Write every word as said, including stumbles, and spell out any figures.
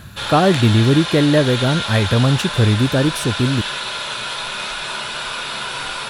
काल डिलिव्हरी केल्ल्या वेगन आयटमांची खरेदी तारीख सोंपिल्ली.